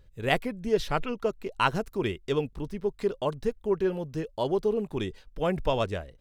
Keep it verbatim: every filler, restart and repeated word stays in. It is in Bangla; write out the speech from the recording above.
র‍্যাকেট দিয়ে শাটলককে আঘাত করে এবং প্রতিপক্ষের অর্ধেক কোর্টের মধ্যে অবতরণ করে পয়েন্ট পাওয়া যায়।